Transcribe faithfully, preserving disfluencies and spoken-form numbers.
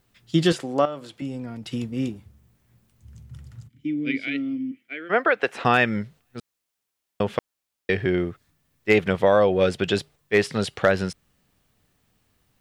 He just loves being on T V. He was. Like, I, um, I remember at the time, who Dave Navarro was, but just based on his presence,